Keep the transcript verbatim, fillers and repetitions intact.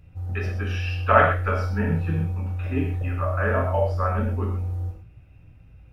Es besteigt das Männchen und klebt ihre Eier auf seinen Rücken.